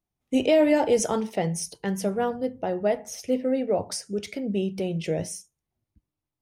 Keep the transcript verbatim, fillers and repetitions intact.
The area is unfenced and surrounded by wet, slippery rocks which can be dangerous.